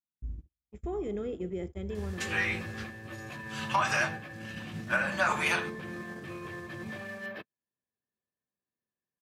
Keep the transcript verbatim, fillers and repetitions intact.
Before you know it, you'll be attending one of them. Hey. Hi there. Uh, no, we have...